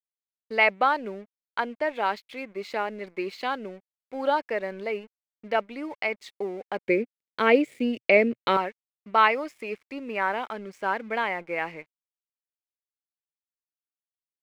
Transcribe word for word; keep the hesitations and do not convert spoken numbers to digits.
ਲੈਬਾਂ ਨੂੰ ਅੰਤਰਰਾਸ਼ਟਰੀ ਦਿਸ਼ਾ ਨਿਰਦੇਸ਼ਾਂ ਨੂੰ ਪੂਰਾ ਕਰਨ ਲਈ ਡਬਲਿਊ ਐੱਚ ਓ ਅਤੇ ਆਈ C M R bio safety ਮਿਆਰਾਂ ਅਨੁਸਾਰ ਬਣਾਇਆ ਗਿਆ ਹੈ।